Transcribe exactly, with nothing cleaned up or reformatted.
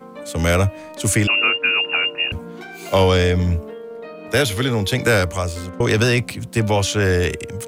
som er der. Sofie. Og øh, der er selvfølgelig nogle ting, der presser sig på. Jeg ved ikke, det er vores... Øh,